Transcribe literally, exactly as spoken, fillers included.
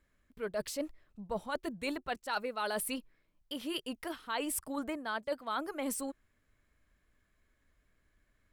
Production ਬਹੁਤ ਦਿਲ ਪਰਚਾਵੇ ਵਾਲਾ ਸੀ। ਇਹ ਇੱਕ ਹਾਈ ਸਕੂਲ ਦੇ ਨਾਟਕ ਵਾਂਗ ਮਹਿਸੂਸ